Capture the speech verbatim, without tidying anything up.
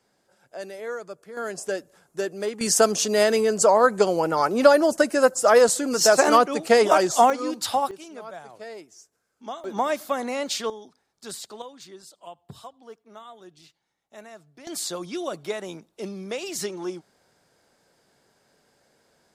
an air of appearance that, that maybe some shenanigans are going on. You know, I don't think that's, I assume that that's Senator, not the case. What I assume are you talking it's about? Not the case. My, my financial disclosures are public knowledge and have been so. You are getting amazingly